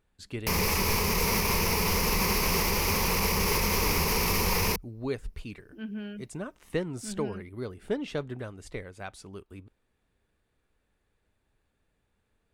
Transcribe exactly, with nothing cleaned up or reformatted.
getting with Peter. Mm-hmm. It's not Finn's mm-hmm. story, really. Finn shoved him down the stairs, absolutely.